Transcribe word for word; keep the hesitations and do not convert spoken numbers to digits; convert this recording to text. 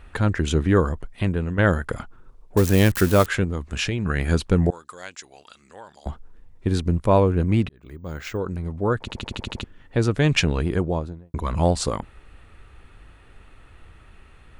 countries of Europe and in America, where the introduction of machinery has been more gradual and normal, it has been followed immediately by a shortening of work, as eventually it was in England also.